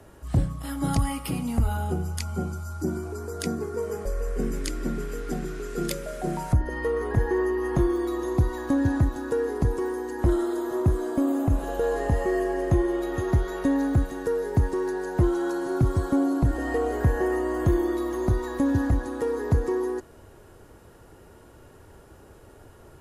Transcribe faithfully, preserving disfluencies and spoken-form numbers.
Am I waking you up?